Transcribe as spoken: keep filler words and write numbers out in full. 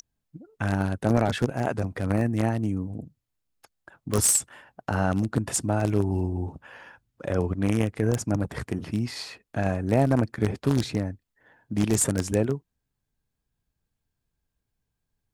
آه تامر عاشور اقدم كمان يعني و... بص، آه ممكن تسمع له اغنيه كده اسمها ما تختلفيش. آه لا انا ما كرهتوش يعني، دي لسه نازله له.